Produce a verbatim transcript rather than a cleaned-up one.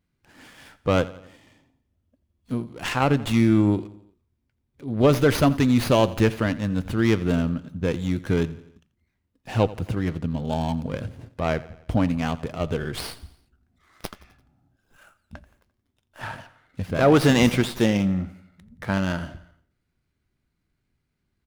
But how did you, was there something you saw different in the three of them that you could help the three of them along with by pointing out the others? If that, that was an interesting kind of